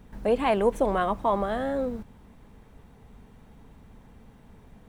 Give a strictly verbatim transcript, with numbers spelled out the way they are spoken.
เฮ้ยถ่ายรูปส่งมาก็พอมั้ง